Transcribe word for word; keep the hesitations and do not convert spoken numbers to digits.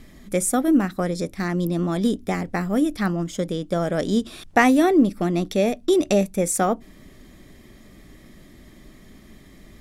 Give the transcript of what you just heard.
حساب مخارج تأمین مالی در بهای تمام شده دارایی بیان میکنه که این احتساب